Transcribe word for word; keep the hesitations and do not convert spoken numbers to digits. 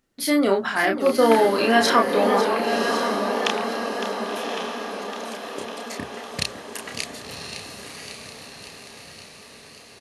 煎牛排步骤应该差不多吗？